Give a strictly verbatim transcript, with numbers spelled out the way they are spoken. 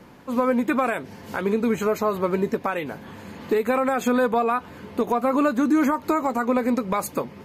সহজভাবে নিতে পারেন, আমি কিন্তু বিষয়টা সহজভাবে নিতে পারি না। তো এই কারণে আসলে বলা, তো কথাগুলো যদিও শক্ত, কথাগুলো কিন্তু বাস্তব।